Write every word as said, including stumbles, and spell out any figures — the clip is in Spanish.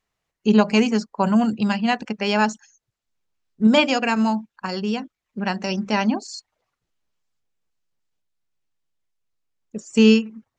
Y lo que dices, con un, imagínate que te llevas medio gramo al día durante veinte años. Sí,